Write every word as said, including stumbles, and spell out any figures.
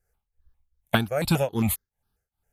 Ein weiterer Unfall.